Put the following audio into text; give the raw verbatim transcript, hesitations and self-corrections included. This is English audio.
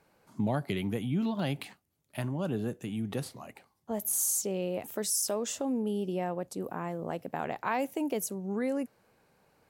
marketing that you like, and what is it that you dislike? Let's see. For social media, what do I like about it? I think it's really